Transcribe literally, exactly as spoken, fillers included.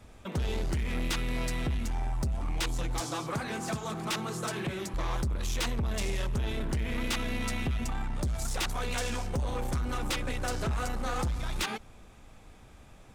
Baby, музыка добра летела к нам издалека. Прощай, моя baby, вся твоя любовь, она выпита до дна.